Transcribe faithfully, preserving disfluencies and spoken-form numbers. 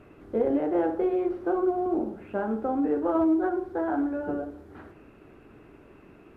Elle vertit son eau, chantant, buvant ensemble.